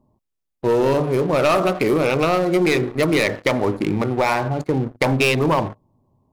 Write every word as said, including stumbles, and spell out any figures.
Ừ, hiểu rồi đó, nó kiểu là nó giống như giống như là trong mọi chuyện manh qua nó trong trong game đúng không?